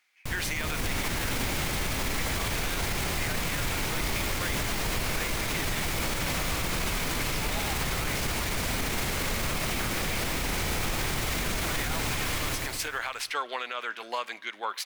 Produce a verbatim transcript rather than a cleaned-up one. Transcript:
Here's the other thing. Consider how to stir one another to love and good works.